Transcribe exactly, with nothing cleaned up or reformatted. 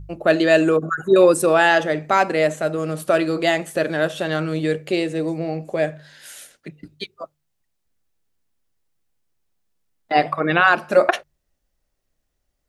Comunque a livello mafioso, eh, cioè il padre è stato uno storico gangster nella scena newyorkese comunque. Quindi, ecco, un altro.